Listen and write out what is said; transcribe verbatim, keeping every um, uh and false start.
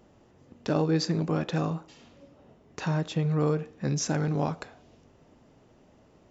Dalvey Singapore Hotel, Tah Ching Road and Simon Walk.